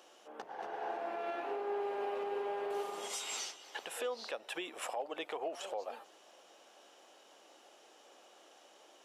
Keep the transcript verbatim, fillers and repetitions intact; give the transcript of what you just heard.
De film kent twee vrouwelijke hoofdrollen.